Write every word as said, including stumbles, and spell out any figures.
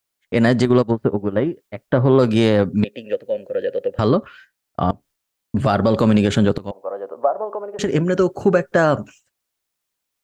এনায়েত যেগুলো বলছে ওগুলাই। একটা হলো গিয়ে মিটিং যত কম করা যায় তত ভালো। ভার্বাল কমিউনিকেশন যত কম করা যায়। ভার্বাল কমিউনিকেশন এমনিতেও খুব একটা